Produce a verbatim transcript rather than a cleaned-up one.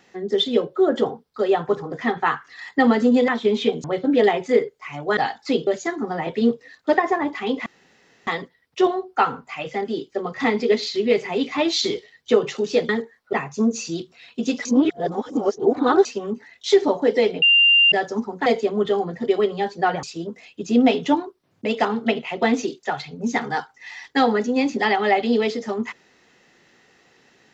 则是有各种各样不同的看法。那么今天大选选为分别来自台湾的、最多香港的来宾，和大家来谈一谈谈中港台三地怎么看这个十月才一开始就出现大惊奇，以及情的行情是否会对美国的总统在节目中，我们特别为您邀请到两情，以及美中、美港、美台关系造成影响的。那我们今天请到两位来宾，一位是从